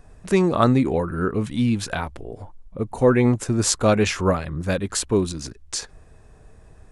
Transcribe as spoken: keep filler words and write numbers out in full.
something on the order of Eve's apple, according to the Scottish rhyme that exposes it.